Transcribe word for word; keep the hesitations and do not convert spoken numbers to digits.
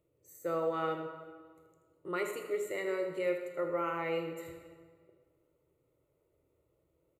So um, my Secret Santa gift arrived